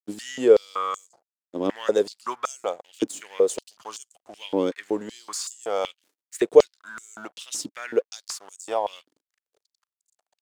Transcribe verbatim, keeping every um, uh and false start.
avis, euh, vraiment un avis global en fait sur, euh, sur ton projet pour pouvoir euh, évoluer aussi. euh, C'était quoi le, le principal axe, on va dire,